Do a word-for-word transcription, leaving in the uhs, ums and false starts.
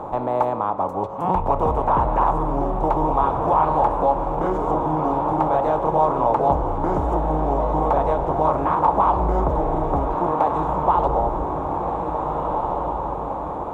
Eme ma bago, pototo kata, kukuru ma kuan moko, kukuru kuru badia to borno bo, kukuru kuru badia to borna apa, kukuru kuru badia to balobo.